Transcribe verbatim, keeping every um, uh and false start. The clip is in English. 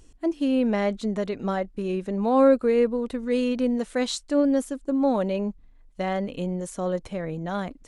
and he imagined that it might be even more agreeable to read in the fresh stillness of the morning than in the solitary night.